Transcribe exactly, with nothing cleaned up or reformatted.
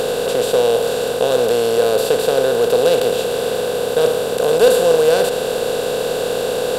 that you saw on the uh, six hundred with the linkage. Now, on this one, we actually